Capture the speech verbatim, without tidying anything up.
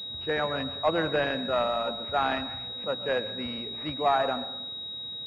challenge other than the designs such as the Z-Glide on